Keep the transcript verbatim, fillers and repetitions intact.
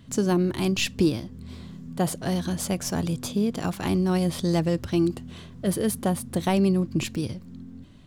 zusammen ein Spiel, das eure Sexualität auf ein neues Level bringt. Es ist das drei Minuten Spiel.